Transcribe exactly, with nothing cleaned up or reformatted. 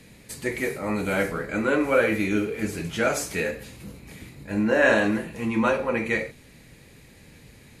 stick it on the diaper. And then what I do is adjust it, and then, and you might want to get